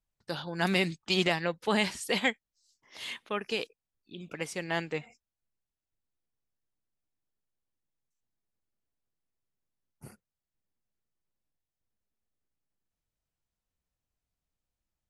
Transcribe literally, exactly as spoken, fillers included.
Esto es una mentira, no puede ser, porque impresionante.